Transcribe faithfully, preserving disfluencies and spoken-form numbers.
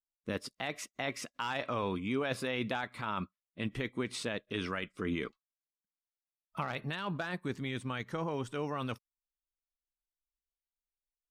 That's X X I O U S A dot com and pick which set is right for you. All right, now back with me is my co-host over on the